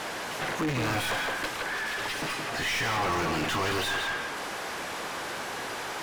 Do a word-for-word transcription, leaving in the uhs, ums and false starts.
We have the shower room and toilet.